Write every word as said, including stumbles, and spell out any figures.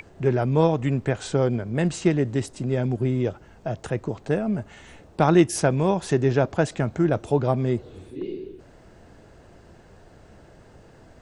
de la mort d'une personne, même si elle est destinée à mourir à très court terme, parler de sa mort, c'est déjà presque un peu la programmer.